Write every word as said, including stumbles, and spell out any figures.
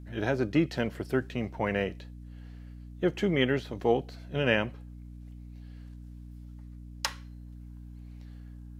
It has a D ten for thirteen point eight. You have two meters, a volt, and an amp.